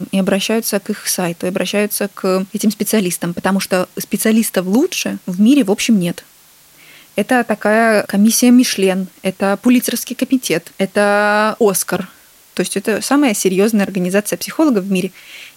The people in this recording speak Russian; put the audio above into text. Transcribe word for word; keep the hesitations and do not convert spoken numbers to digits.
и обращаются к их сайту, и обращаются к этим специалистам, потому что специалистов лучше в мире, в общем, нет. Это такая комиссия Мишлен, это Пулитцеровский комитет, это Оскар. То есть это самая серьезная организация психологов в мире.